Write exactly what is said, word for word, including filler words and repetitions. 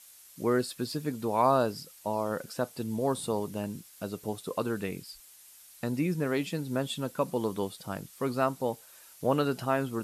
where specific du'as are accepted more so than as opposed to other days. And these narrations mention a couple of those times. For example, one of the times where